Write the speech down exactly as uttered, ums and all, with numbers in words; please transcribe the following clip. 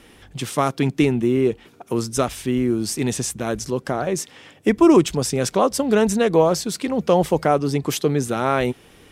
de fato entender os desafios e necessidades locais. E por último, assim, as clouds são grandes negócios que não estão focados em customizar, em